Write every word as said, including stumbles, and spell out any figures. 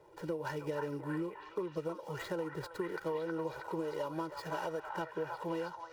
hadda waxay gaareen guulo dhul badan oo shalay dastuur qawaaniin lagu xukumay maanta sharciyada kitaabka lagu xukumaya